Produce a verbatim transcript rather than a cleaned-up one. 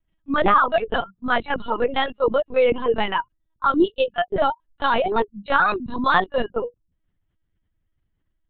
मला आवडतं माझ्या भावंडांसोबत वेळ घालवायला. आम्ही एकत्र कायमच जाम धमाल करतो.